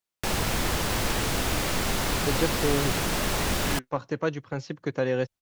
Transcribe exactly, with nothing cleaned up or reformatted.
C'est-à-dire que tu partais pas du principe que tu allais rester